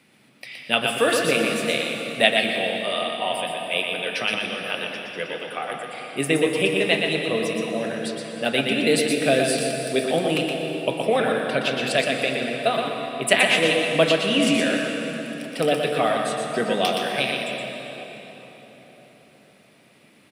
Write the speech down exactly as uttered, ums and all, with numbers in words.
Now, the first main mistake that people uh, often make when they're trying to learn how to dribble the cards is they will take them at the opposing corners. Now, they do this because with only a corner touching your second finger and thumb, it's actually much easier to let the cards dribble off your hand.